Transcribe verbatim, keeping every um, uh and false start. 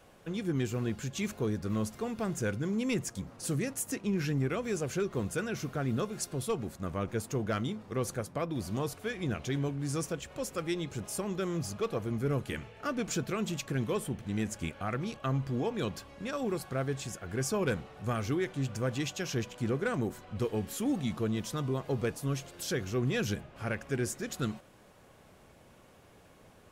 wymierzonej przeciwko jednostkom pancernym niemieckim. Sowieccy inżynierowie za wszelką cenę szukali nowych sposobów na walkę z czołgami. Rozkaz padł z Moskwy, inaczej mogli zostać postawieni przed sądem z gotowym wyrokiem. Aby przetrącić kręgosłup niemieckiej armii, ampułomiot miał rozprawiać się z agresorem. Ważył jakieś dwadzieścia sześć kilogramów. Do obsługi konieczna była obecność trzech żołnierzy. Charakterystycznym